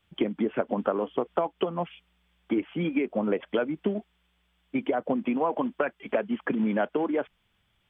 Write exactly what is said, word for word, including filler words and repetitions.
que empieza contra los autóctonos, que sigue con la esclavitud y que ha continuado con prácticas discriminatorias